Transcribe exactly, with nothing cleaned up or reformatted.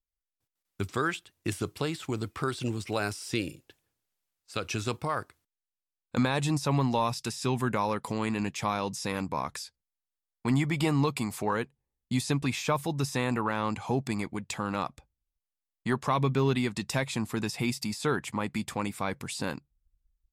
The first is the place where the person was last seen, such as a park. Imagine someone lost a silver dollar coin in a child's sandbox. When you begin looking for it, you simply shuffled the sand around hoping it would turn up. Your probability of detection for this hasty search might be twenty-five percent.